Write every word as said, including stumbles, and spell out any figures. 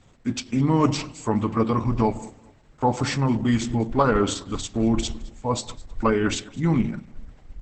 It emerged from the brotherhood of professional baseball players, the sport's first players' union.